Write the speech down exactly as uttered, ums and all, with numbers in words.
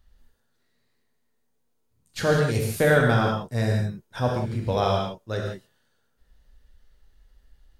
charging a fair amount and helping people out. Like,